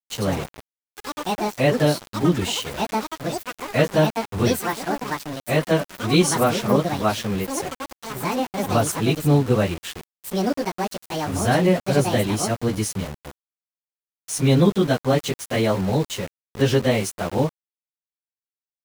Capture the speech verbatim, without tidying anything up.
человек. Это будущее. Это вы. Это весь ваш род в вашем лице. Воскликнул говоривший. В зале раздались аплодисменты. С минуту докладчик стоял молча, дожидаясь того,